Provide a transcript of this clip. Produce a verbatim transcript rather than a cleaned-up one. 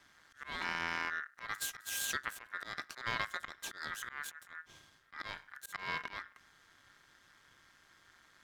It's, it's super fucking good. It came out, I think, like two years ago or something. Yeah, it's so like